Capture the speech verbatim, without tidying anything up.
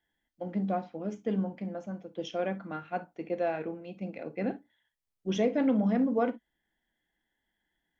ممكن تقعد في hostel، ممكن مثلًا تتشارك مع حد كده room meeting أو كده، وشايفة إنه مهم برضه